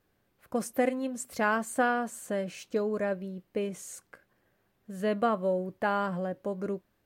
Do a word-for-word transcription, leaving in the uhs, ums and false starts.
V kosterním střásá se šťouravý pisk, zebavou táhle po bruku.